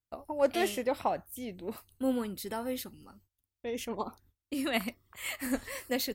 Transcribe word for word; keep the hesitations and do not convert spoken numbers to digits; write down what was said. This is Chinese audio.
我顿时就好嫉妒。默默，你知道为什么吗？为什么？因为那是